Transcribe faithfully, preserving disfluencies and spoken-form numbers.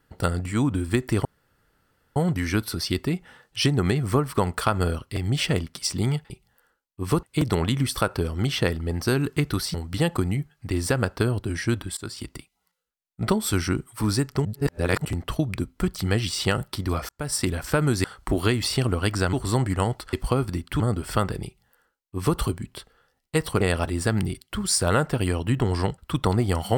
un duo de vétérans du jeu de société, j'ai nommé Wolfgang Kramer et Michael Kisling, et dont l'illustrateur Michael Menzel est aussi bien connu des amateurs de jeux de société. Dans ce jeu, vous êtes donc à la tête d'une troupe de petits magiciens qui doivent passer la fameuse épreuve pour réussir leur examen aux ambulantes épreuve des tours de fin d'année. Votre but, être l'air à les amener tous à l'intérieur du donjon tout en ayant